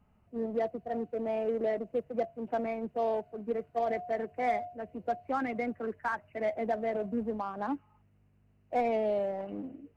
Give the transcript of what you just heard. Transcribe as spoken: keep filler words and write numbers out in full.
inviati tramite mail, richieste di appuntamento col direttore, perché la situazione dentro il carcere è davvero disumana. E